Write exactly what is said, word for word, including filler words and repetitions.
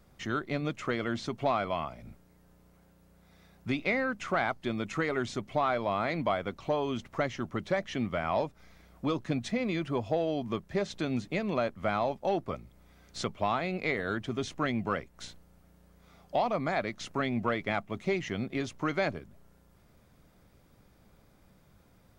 in the trailer supply line. The air trapped in the trailer supply line by the closed pressure protection valve will continue to hold the piston's inlet valve open, supplying air to the spring brakes. Automatic spring brake application is prevented.